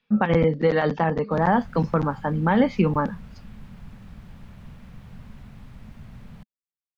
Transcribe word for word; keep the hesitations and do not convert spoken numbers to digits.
paredes del altar decoradas con formas animales y humanas.